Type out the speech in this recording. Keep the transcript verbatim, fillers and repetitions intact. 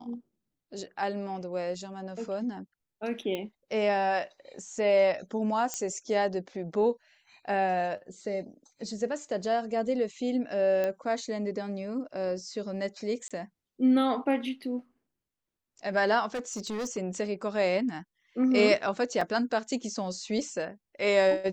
j- allemande, ouais, Ok. germanophone. Ok. Et euh, c'est, pour moi, c'est ce qu'il y a de plus beau. Euh, c'est, je sais pas si tu as déjà regardé le film euh, Crash Landed on You euh, sur Netflix. Non, pas du tout. Eh ben là, en fait, si tu veux, c'est une série coréenne. Mhm. Et en fait, il y a plein de parties qui sont en Suisse. Et euh,